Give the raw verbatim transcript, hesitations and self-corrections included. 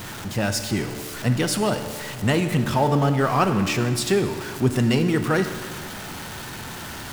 Cast Q. And guess what? Now you can call them on your auto insurance too, with the Name Your Price